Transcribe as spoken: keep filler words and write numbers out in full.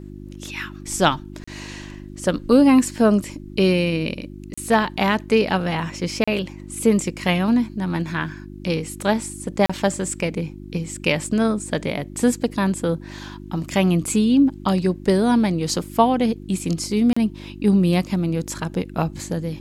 Ja. Så som udgangspunkt, øh, så er det at være social sindssygt krævende, når man har øh, stress. Så derfor så skal det øh, skæres ned, så det er tidsbegrænset omkring en time. Og jo bedre man jo så får det i sin sygemelding, jo mere kan man jo trappe op, så det